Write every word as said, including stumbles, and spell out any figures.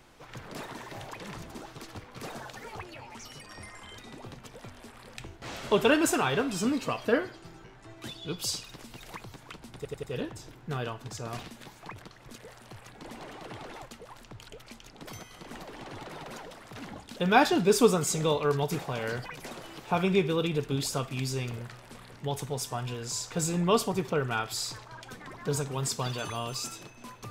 Oh, did I miss an item? Did something drop there? Oops. Did, did, did it? No, I don't think so. Imagine if this was on single or multiplayer, having the ability to boost up using multiple sponges. Because in most multiplayer maps, there's like one sponge at most.